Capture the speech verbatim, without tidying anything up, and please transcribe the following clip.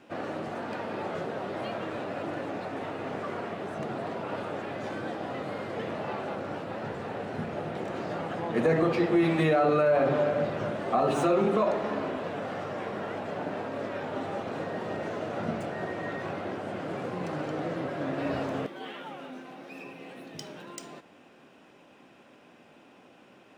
Ed eccoci quindi al, al saluto.